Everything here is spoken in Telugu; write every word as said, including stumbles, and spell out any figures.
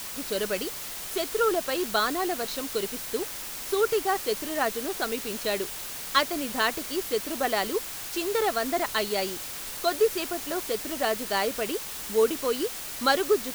చొరబడి శత్రువులపై బాణాల వర్షం కురిపిస్తూ సూటిగా శత్రురాజును సమీపించాడు. అతని ధాటికి శత్రుబలాలు చిందరవందర అయ్యాయి. కొద్దిసేపట్లో శత్రురాజు గాయపడి ఓడిపోయి మరుగుజ్జు